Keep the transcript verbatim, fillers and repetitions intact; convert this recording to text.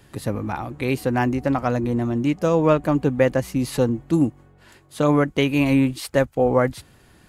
sa baba. Okay, so nandito nakalagay naman dito, welcome to beta season two. So we're taking a huge step forward